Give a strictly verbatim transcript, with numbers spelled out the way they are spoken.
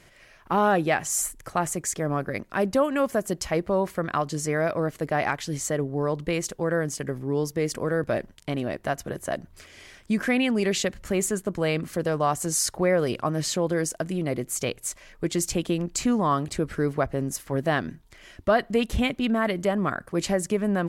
Ah, yes. Classic scaremongering. I don't know if that's a typo from Al Jazeera or if the guy actually said world-based order instead of rules-based order, but anyway, that's what it said. Ukrainian leadership places the blame for their losses squarely on the shoulders of the United States, which is taking too long to approve weapons for them. But they can't be mad at Denmark, which has given them